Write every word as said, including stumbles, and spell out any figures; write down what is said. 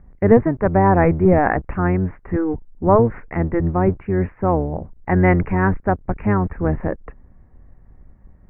It isn't a bad idea at times to loaf and invite your soul, and then cast up accounts with it.